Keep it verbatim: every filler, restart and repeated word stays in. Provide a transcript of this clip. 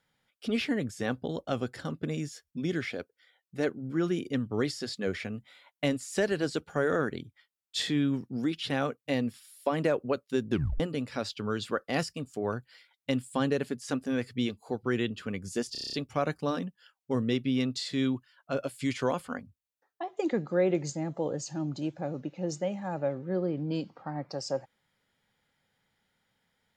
Can you share an example of a company's leadership that really embraced this notion and set it as a priority to reach out and find out what the demanding customers were asking for and find out if it's something that could be incorporated into an existing product line or maybe into a, a future offering? I think a great example is Home Depot because they have a really neat practice of